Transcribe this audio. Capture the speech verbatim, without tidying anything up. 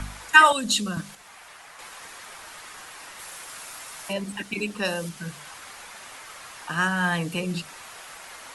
A última. Essa que ele canta. Ah, entendi.